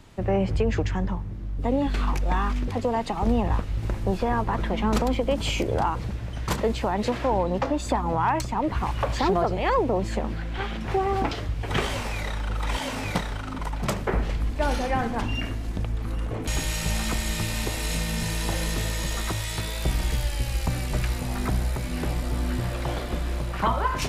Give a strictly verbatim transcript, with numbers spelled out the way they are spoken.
也被金属穿透。等你好了，他就来找你了。你先要把腿上的东西给取了，等取完之后，你可以想玩、想跑、想怎么样都行。哇！让一下，让一下。 好了，